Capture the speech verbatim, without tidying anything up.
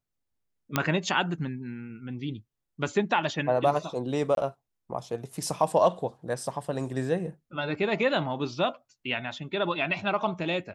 ما كانتش عدت من من فيني، بس انت علشان انا بقى الص... عشان ليه بقى؟ عشان في صحافه اقوى اللي هي الصحافه الانجليزيه. ما ده كده كده، ما هو بالظبط يعني، عشان كده بقى يعني احنا رقم ثلاثة